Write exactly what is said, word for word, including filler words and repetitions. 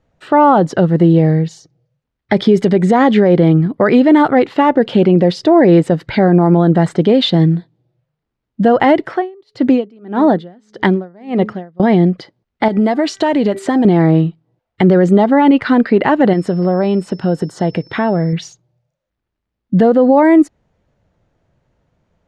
frauds over the years, accused of exaggerating or even outright fabricating their stories of paranormal investigation. Though Ed claimed to be a demonologist and Lorraine a clairvoyant, Ed never studied at seminary, and there was never any concrete evidence of Lorraine's supposed psychic powers. Though the Warrens